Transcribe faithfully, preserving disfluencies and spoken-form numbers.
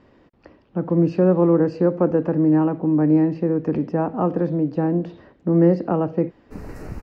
La Comissió de Valoració pot determinar la conveniència d'utilitzar altres mitjans només a l'efecte.